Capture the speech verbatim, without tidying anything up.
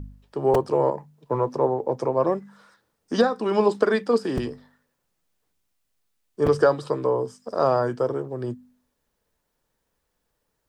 tuvo otro, con otro, otro varón. Y ya, tuvimos los perritos y, y nos quedamos con dos. Ay, está re bonito.